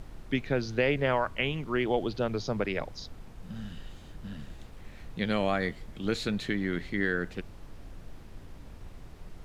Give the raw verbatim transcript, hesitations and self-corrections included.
because they now are angry at what was done to somebody else. You know, I listened to you here today.